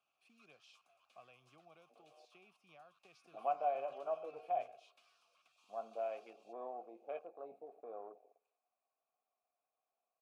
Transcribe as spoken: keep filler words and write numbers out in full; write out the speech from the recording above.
virus. Alleen jongeren tot zeventien jaar testen. And one day that will not be the case. One day his will will be perfectly fulfilled